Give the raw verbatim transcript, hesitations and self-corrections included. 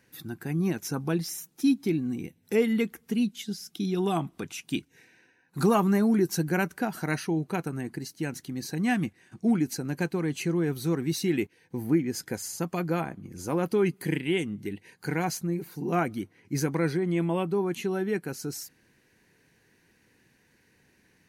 Наконец, обольстительные электрические лампочки. Главная улица городка, хорошо укатанная крестьянскими санями, улица, на которой, чаруя взор, висели вывеска с сапогами, золотой крендель, красные флаги, изображение молодого человека со